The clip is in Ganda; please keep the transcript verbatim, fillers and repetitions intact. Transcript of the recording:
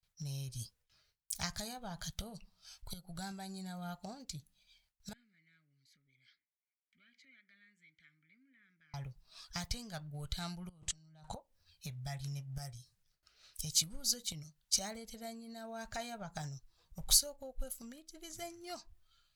n'eri. Akayabo akato kwe kugamba nnyina waako nti maama naawe onsobera, lwaki oyagala nze ntambule mulambaalo ate nga ggwe otambula otunulako ebbali n'ebbali? Ekibuuzo kino kyaleetera nnyina w'akayaba kano okusooka okwefumiitiriza ennyo